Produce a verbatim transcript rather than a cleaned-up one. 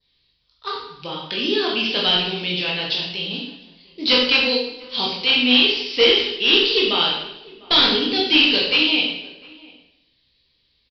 آپ واقعی آبی سواریوں میں جانا چاہتے ہیں جبکہ وہ ہفتے میں صرف ایک ہی بار پانی تبدیل کرتے ہیں؟